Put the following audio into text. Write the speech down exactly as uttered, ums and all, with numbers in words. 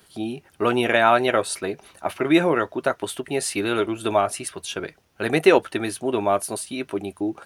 loni reálně rostly a v průběhu roku tak postupně sílil růst domácí spotřeby. Limity optimismu domácností i podniků